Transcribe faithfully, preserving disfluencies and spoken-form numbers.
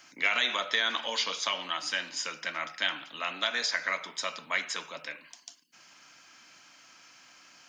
Garai batean oso ezaguna zen zelten artean, landare sakratutzat baitzeukaten.